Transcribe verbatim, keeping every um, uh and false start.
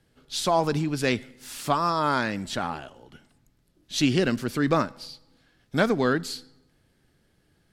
saw that he was a fine child, she hid him for three months. In other words,